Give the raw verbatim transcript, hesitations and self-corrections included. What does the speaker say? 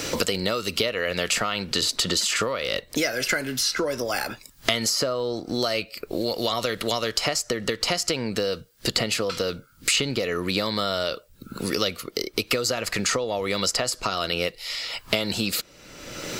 but they know the getter and they're trying to, to destroy it. Yeah, they're trying to destroy the lab. And so, like, w- while they're while they're test they're they're testing the potential of the Shin Getter, Ryoma, like, it goes out of control while Ryoma's test piloting it, and he